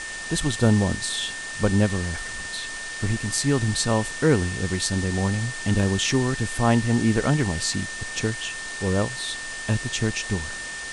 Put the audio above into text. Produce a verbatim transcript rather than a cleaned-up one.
This was done once, but never afterwards, for he concealed himself early every Sunday morning, and I was sure to find him either under my seat at church or else at the church door.